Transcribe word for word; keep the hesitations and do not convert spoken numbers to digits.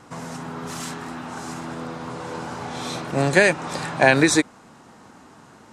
Okay, and this